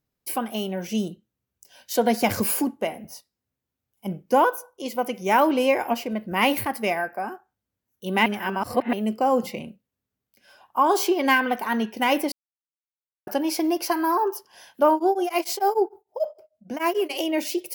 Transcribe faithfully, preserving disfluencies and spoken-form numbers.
van energie. Zodat jij gevoed bent. En dat is wat ik jou leer als je met mij gaat werken. In mijn aanpak, in de coaching. Als je je namelijk aan die knijters, dan is er niks aan de hand. Dan rol jij zo op, blij en energiek